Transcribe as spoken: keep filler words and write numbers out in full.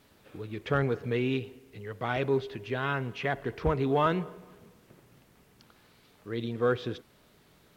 Will you turn with me in your Bibles to John chapter twenty-one, reading verses